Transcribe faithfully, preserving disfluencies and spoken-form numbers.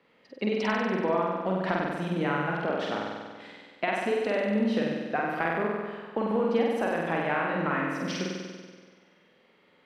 in Italien geboren und kam mit sieben Jahren nach Deutschland. Erst lebt er in München, dann Freiburg und wohnt jetzt seit ein paar Jahren in Mainz und studiert.